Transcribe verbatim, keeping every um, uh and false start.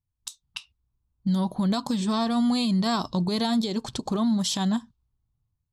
Nokunda kujwara omwenda ogw'erangi erikutukura omu mushana?